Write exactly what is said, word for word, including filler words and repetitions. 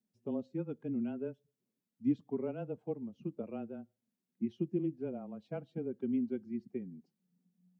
La instal·lació de canonades discorrerà de forma soterrada i s'utilitzarà la xarxa de camins existents.